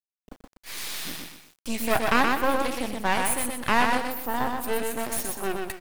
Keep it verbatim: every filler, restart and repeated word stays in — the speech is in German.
Die Verantwortlichen weisen alle Vorwürfe zurück.